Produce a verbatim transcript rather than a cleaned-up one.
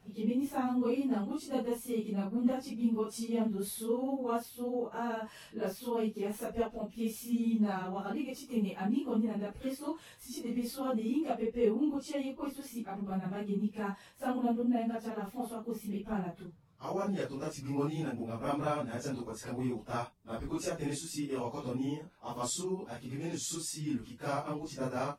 ikimini sango ina nguchida dasi kina gunda chibingo chiando so waso a la so iki a sapeur pompier si na waralige chitene amigo ni na preso si de besoin de inga pepe ungo chia yeko sosi abana magenika sango na ndona nga cha la François ko si mepala tu awani ya tonda chibingo ni na ngunga brambra na acha ndo katika ngoyo uta na pekoti ya tene sosi e wakotoni avaso akibimene sosi lukika ango chidada